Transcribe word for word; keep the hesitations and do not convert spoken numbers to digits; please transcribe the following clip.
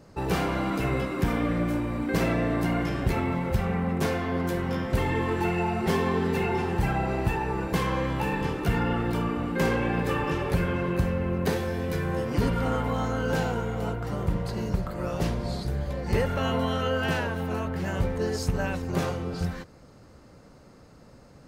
Life lost.